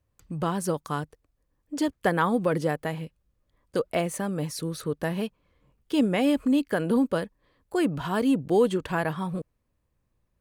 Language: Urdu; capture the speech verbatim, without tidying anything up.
بعض اوقات جب تناؤ بڑھ جاتا ہے تو ایسا محسوس ہوتا ہے کہ میں اپنے کندھوں پر کوئی بھاری بوجھ اٹھا رہا ہوں۔